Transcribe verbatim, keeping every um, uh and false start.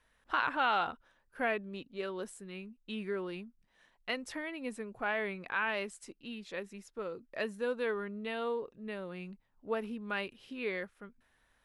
Ha ha! cried Mitya, listening eagerly, and turning his inquiring eyes to each as he spoke, as though there were no knowing what he might hear from